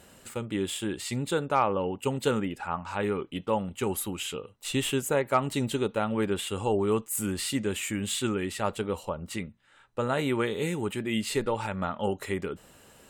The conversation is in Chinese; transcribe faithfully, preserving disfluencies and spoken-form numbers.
分别是行政大楼、中正礼堂，还有一栋旧宿舍。其实在刚进这个单位的时候，我有仔细的巡视了一下这个环境，本来以为诶我觉得一切都还蛮 OK 的，